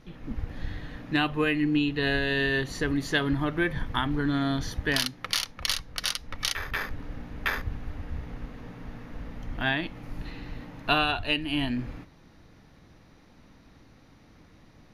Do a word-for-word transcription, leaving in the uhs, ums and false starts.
Now bringing me to seventy-seven hundred, I'm gonna spin. Alright, uh, and in.